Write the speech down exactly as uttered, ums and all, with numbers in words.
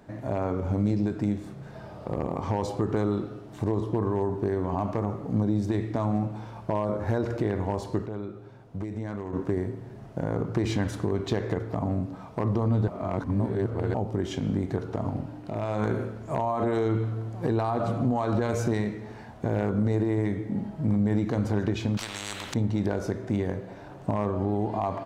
हमीद लतीफ़ hospital Firozpur road पे, वहाँ पर मरीज़ देखता हूँ, और हेल्थ केयर हॉस्पिटल बेदियाँ रोड पे पेशेंट्स को चेक करता हूँ, और दोनों जगह ऑपरेशन भी करता हूँ। और इलाज मुआलजा से मेरे मेरी कंसल्टेशन बुकिंग की जा सकती है, और वो आप